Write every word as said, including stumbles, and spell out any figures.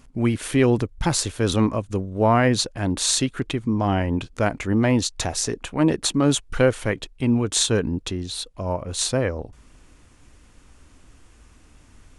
we feel the pacifism of the wise and secretive mind that remains tacit when its most perfect inward certainties are assailed.